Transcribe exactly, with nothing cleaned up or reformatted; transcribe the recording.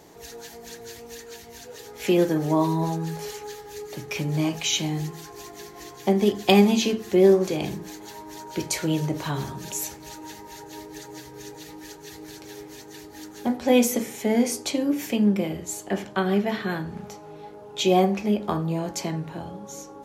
Feel the warmth, the connection, and the energy building between the palms. And place the first two fingers of either hand gently on your temples.